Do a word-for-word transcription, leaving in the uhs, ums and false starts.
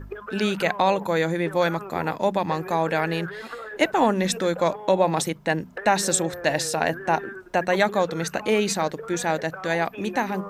liike alkoi jo hyvin voimakkaana Obaman kaudella, niin epäonnistuiko Obama sitten tässä suhteessa, että tätä jakautumista ei saatu pysäytettyä ja mitä hän